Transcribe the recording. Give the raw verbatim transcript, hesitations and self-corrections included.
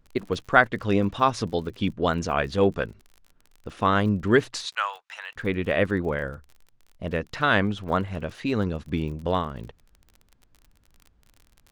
It was practically impossible to keep one's eyes open. The fine drift snow penetrated everywhere, and at times one had a feeling of being blind.